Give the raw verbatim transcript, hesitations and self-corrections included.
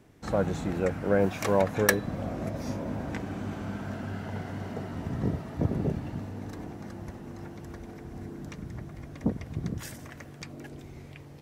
So I just use a wrench for all three.